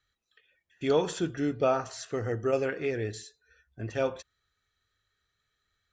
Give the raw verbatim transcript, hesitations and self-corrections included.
She also drew baths for her brother Ares and helped him.